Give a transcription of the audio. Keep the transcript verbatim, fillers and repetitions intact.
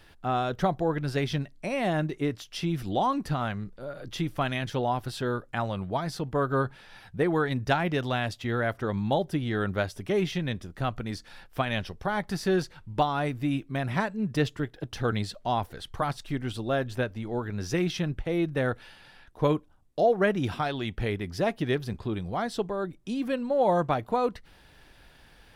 uh, Trump Organization and its chief, longtime uh, chief financial officer, Alan Weisselberger. They were indicted last year after a multi-year investigation into the company's financial practices by the Manhattan District Attorney's Office. Prosecutors allege that the organization paid their, quote, already highly paid executives, including Weisselberg, even more by, quote,